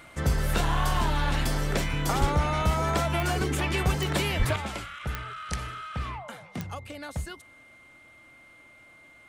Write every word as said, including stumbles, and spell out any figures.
Okay, now Silk.